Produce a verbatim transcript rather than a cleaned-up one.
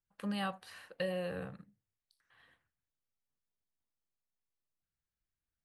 bunu yap. Ee,